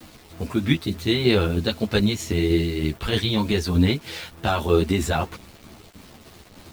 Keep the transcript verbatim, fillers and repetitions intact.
Donc le but était euh, d'accompagner ces prairies engazonnées par euh, des arbres.